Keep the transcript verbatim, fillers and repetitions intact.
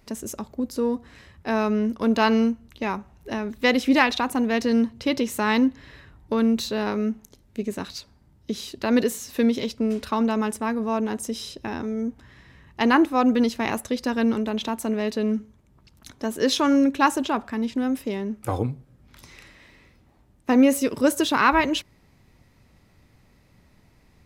Das ist auch gut so. Ähm, und dann ja, äh, werde ich wieder als Staatsanwältin tätig sein. Und ähm, wie gesagt, ich, damit ist für mich echt ein Traum damals wahr geworden, als ich ähm, ernannt worden bin. Ich war erst Richterin und dann Staatsanwältin. Das ist schon ein klasse Job, kann ich nur empfehlen. Warum? Weil mir das juristische Arbeiten